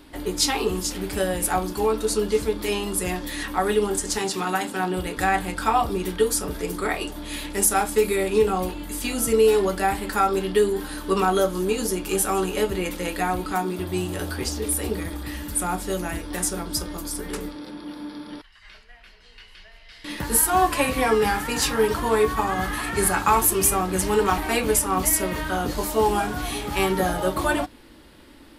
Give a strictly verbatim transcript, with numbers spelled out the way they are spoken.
It changed because I was going through some different things and I really wanted to change my life, and I knew that God had called me to do something great. And so I figured, you know, fusing in what God had called me to do with my love of music, it's only evident that God will call me to be a Christian singer. So I feel like that's what I'm supposed to do. The song Can't Hear 'Em Now featuring Corey Paul is an awesome song. It's one of my favorite songs to uh, perform, and uh, the recording